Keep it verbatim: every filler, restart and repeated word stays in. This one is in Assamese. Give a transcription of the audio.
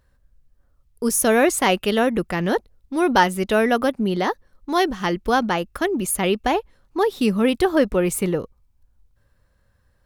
ওচৰৰ চাইকেলৰ দোকানত মোৰ বাজেটৰ লগত মিলা মই ভালপোৱা বাইকখন বিচাৰি পাই মই শিহৰিত হৈ পৰিছিলোঁ।